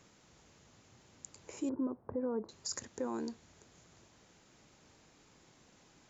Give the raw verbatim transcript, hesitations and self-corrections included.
фильм о природе скорпионы